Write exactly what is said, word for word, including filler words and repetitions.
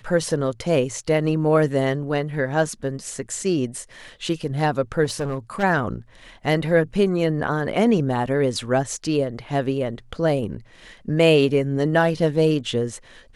personal taste any more than when her husband succeeds she can have a personal crown, and her opinion on any matter is rusty and heavy and plain, made in the night of ages